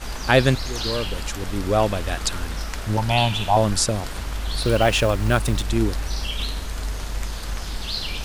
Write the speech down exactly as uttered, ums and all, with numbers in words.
Ivan Fyodorovich will be well by that time, and will manage it all himself, so that I shall have nothing to do with it.